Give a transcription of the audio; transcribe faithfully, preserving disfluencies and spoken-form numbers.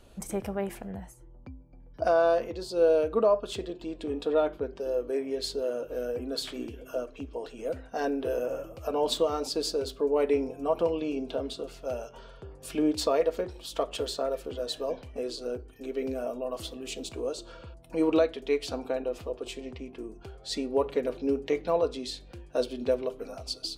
to take away from this? Uh, it is a good opportunity to interact with uh, various uh, uh, industry uh, people here, and uh, and also ANSYS is providing not only in terms of uh, fluid side of it, structure side of it as well, is uh, giving a lot of solutions to us. We would like to take some kind of opportunity to see what kind of new technologies has been developed in ANSYS.